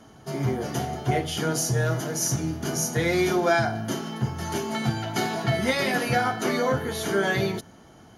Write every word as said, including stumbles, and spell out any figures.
Yeah, get yourself a seat and stay a while. Yeah, the Opry Orchestra aims